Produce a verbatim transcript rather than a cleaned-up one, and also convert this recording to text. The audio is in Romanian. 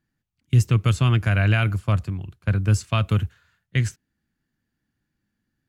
Este o persoană care aleargă foarte mult, care dă sfaturi extra